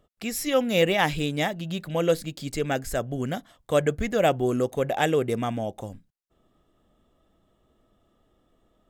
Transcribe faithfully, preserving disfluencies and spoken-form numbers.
Kisii ong'ere ahinya gi gik molos gi kite mag sabun kod pidho rabolo kod alode mamoko.